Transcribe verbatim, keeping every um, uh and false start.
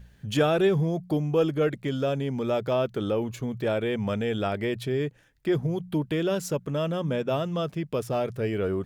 જ્યારે હું કુંભલગઢ કિલ્લાની મુલાકાત લઉં છું ત્યારે મને લાગે છે કે હું તૂટેલા સપનાના મેદાનમાંથી પસાર થઈ રહ્યો છું.